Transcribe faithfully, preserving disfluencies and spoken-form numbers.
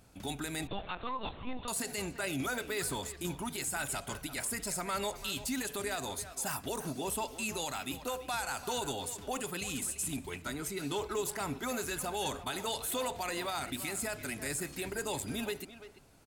Complemento a solo doscientos setenta y nueve pesos. Incluye salsa, tortillas hechas a mano y chiles toreados. Sabor jugoso y doradito para todos. Pollo Feliz, cincuenta años siendo los campeones del sabor. Válido solo para llevar. Vigencia treinta de septiembre de dos mil veinte.